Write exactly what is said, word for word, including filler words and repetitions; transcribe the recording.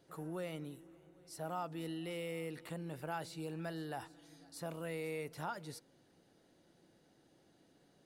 كويني سرابي الليل كن فراشي المله سريت هاجس